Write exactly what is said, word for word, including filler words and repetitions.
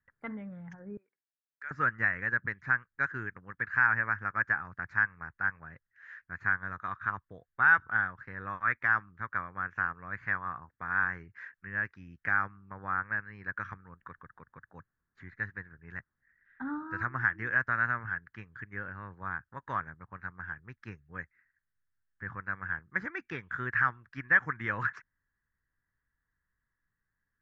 กันยังไงคะพี่ก็ส่วนใหญ่ก็จะเป็นช่างก็คือสมมติเป็นข้าวใช่ป่ะเราก็จะเอาตาช่างมาตั้งไว้ตาช่างแล้วเราก็เอาข้าวโปะปั๊บอ่าโอเคร้อยกรัมเท่ากับประมาณสามร้อยแคลเอาออกไปเนื้อกี่กรัมมาวางนั่นนี่แล้วก็คำนวณกดกดกดกดกดชีวิตก็จะเป็นแบบนี้แหละอ๋แต่ทำอาหารอเยอะแล้วตอนนั้นทำอาหารเก่งขึ้นเยอะเพราะว่าเมื่อก่อนอ่ะเป็นคนทำอาหารไม่เก่งเว้ยเป็นคนทำอาหารไม่ใช่ไม่เก่งคือทำกินได้คนเดียว